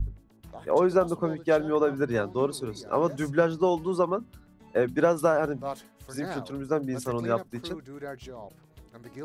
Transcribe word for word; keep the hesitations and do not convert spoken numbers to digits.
Ya, o yüzden de komik gelmiyor olabilir yani. Doğru söylüyorsun. Ama dublajda olduğu zaman e, biraz daha hani bizim kültürümüzden bir insan onu yaptığı için